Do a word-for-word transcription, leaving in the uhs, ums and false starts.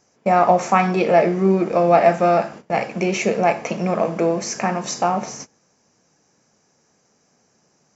ya or find it like rude or whatever like they should like take note of those kind of stuffs